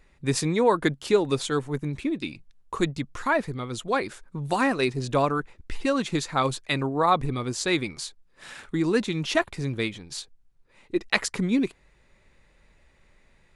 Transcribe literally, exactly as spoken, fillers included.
The Signor could kill the serf with impunity, could deprive him of his wife, violate his daughter, pillage his house, and rob him of his savings. Religion checked his invasions. It excommunicated